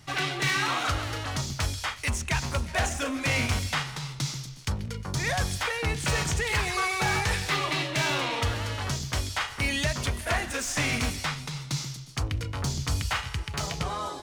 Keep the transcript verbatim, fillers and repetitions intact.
It's got the best of me. It's being sixteen. Electric fantasy.